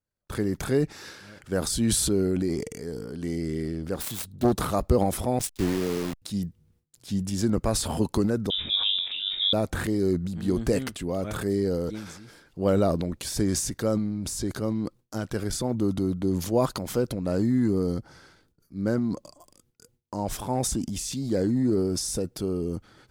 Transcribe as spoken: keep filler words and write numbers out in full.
très lettrés, versus euh, les, euh, les versus d'autres rappeurs en France et, euh, qui qui disaient ne pas se reconnaître dans là très euh, bibliothèque, mmh, tu vois, ouais, très euh, voilà, donc c'est c'est comme c'est comme intéressant de de de voir qu'en fait on a eu euh, même en France et ici il y a eu euh, cette euh,